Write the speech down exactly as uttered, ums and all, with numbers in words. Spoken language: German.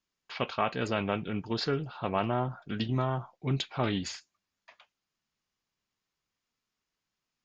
vertrat er sein Land in Brüssel, Havanna, Lima und Paris.